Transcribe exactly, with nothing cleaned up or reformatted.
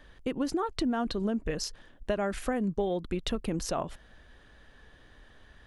It was not to Mount Olympus that our friend Bold betook himself.